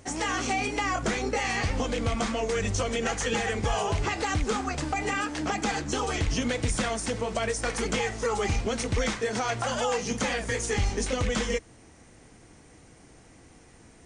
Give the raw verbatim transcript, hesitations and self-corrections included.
Stop hating now, bring that. Homie, my mama already told me not to let him go. I got through it, but now I gotta do it. You make it sound simple, but it's not to get through it. Once you break the heart, uh oh, you can't fix it. It's not really